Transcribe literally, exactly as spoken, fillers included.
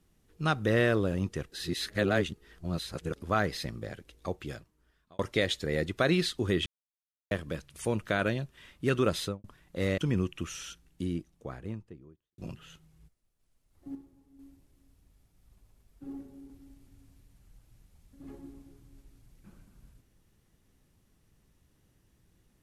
Na bela Intersischallage Weissenberg, ao piano. A orquestra é de Paris, o regente Herbert von Karajan e a duração é oito minutos e quarenta e oito segundos.